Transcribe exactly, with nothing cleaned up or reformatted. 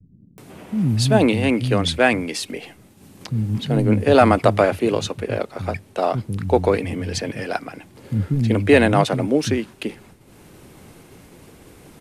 Svängihenki on svängismi. Se on niin kuin elämäntapa ja filosofia, joka kattaa koko inhimillisen elämän. Siinä on pienenä osana musiikki,